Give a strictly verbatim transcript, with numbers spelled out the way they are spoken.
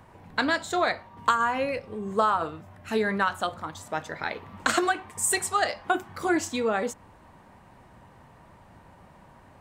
I'm not short. I love how you're not self-conscious about your height. I'm like six foot. Of course you are.